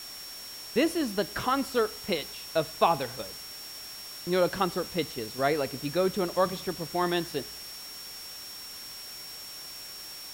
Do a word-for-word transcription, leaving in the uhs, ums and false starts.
This is the concert pitch of fatherhood. You know what a concert pitch is, right? Like if you go to an orchestra performance and